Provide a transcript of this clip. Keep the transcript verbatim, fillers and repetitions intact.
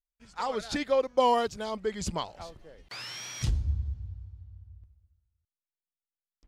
I was out. Chico the Barge, now I'm Biggie Smalls. Okay.